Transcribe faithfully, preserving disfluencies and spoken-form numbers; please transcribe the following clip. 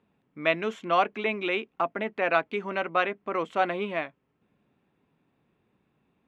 ਮੈਨੂੰ ਸਨੌਰਕਲਿੰਗ ਲਈ ਆਪਣੇ ਤੈਰਾਕੀ ਹੁਨਰ ਬਾਰੇ ਭਰੋਸਾ ਨਹੀਂ ਹੈ।